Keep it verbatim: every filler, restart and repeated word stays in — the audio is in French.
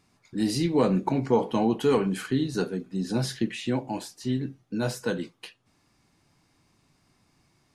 Les iwans comportent en hauteur une frise avec des inscriptions en style nastaliq.